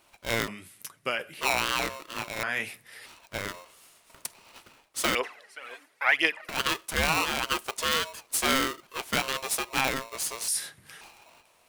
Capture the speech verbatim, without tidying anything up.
Um, but I, uh, so, so I get, I get tired, I get fatigued, so if any of us know, this is